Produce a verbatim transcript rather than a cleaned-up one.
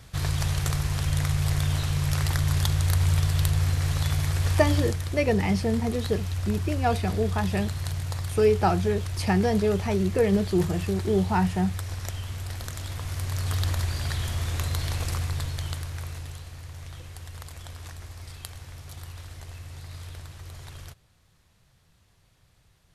但是那个男生他就是一定要选雾化生，所以导致全段只有他一个人的组合是雾化生。